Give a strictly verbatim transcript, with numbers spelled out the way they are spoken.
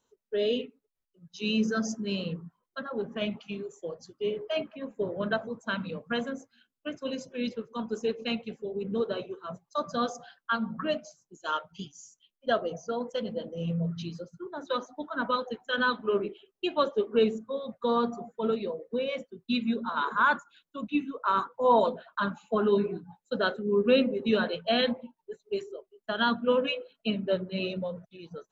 pray in Jesus' name. Father, we thank you for today. Thank you for a wonderful time in your presence. Great Holy Spirit, we've come to say thank you, for we know that you have taught us, and great is our peace. Be thou exalted in the name of Jesus. Soon as we have spoken about eternal glory, give us the grace, oh God, to follow your ways, to give you our hearts, to give you our all, and follow you, so that we will reign with you at the end, this place of eternal glory, in the name of Jesus.